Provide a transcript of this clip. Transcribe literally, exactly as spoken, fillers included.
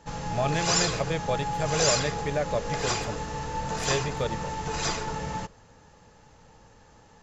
ମନେ ମନେ ଭାବେ ପରୀକ୍ଷା ବେଳେ ଅନେକ ପିଲା କପି କରୁଛନ୍ତି, ସେ ବି କରିବ ।